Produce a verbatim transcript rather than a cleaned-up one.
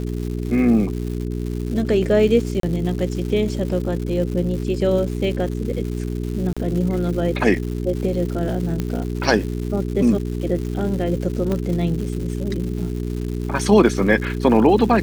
うん。なんか意外ですよね。なんか自転車とかってよく日常生活でつなんか日本の場合はい。出てるからなんかはい。乗ってうん。そうだけど案外整ってないんですね、そういうのが。あ、そうですね。そのロードバイ